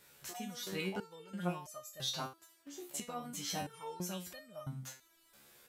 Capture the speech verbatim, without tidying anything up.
Die Strebel wollen raus aus der Stadt. Sie bauen sich ein Haus auf dem Land.